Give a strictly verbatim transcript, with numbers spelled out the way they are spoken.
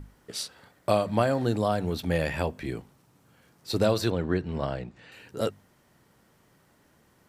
Yes. Uh, my only line was, "May I help you?" So that was the only written line. Uh,